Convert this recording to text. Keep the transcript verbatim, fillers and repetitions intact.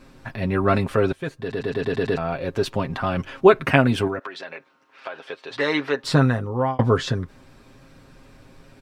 and you're running for the fifth district uh, at this point in time. What counties were represented by the fifth district? Davidson and Robertson.